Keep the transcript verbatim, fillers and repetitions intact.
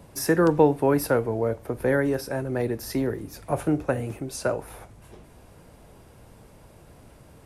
Considerable voiceover work for various animated series, often playing himself.